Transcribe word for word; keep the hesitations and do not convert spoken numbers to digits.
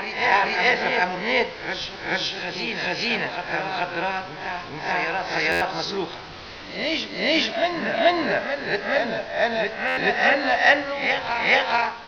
أمنيات خزينة خزينة مخدرات وسيارات سيارات مسروقة. ايش ايش أنا أنا أنا أنا أنا أنه يقع يقع